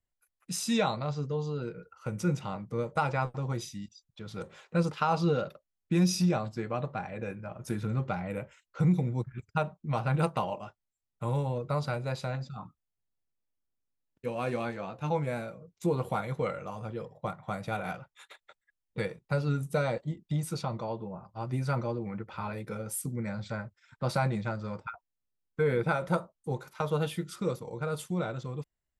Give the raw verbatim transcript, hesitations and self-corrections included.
吸氧那是都是很正常的，大家都会吸，就是，但是他是边吸氧嘴巴都白的，你知道，嘴唇都白的，很恐怖，他马上就要倒了。然后当时还在山上，有啊有啊有啊，他后面坐着缓一会儿，然后他就缓缓下来了。对，他是在一第一次上高中啊，然后第一次上高中我们就爬了一个四姑娘山，到山顶上之后他，对他他我他说他去厕所，我看他出来的时候都。